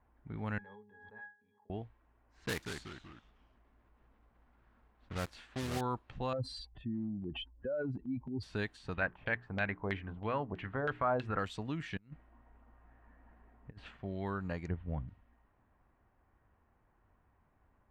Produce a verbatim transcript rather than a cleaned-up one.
we want to know, does that equal six? six. So that's four plus two, which does equal six, so that checks in that equation as well, which verifies that our solution is four, negative one.